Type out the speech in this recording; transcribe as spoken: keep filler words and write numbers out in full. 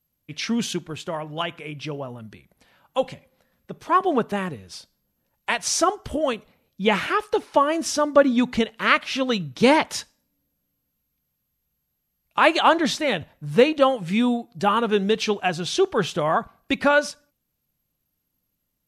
a true superstar like a Joel Embiid. Okay, the problem with that is, at some point, you have to find somebody you can actually get. I understand they don't view Donovan Mitchell as a superstar because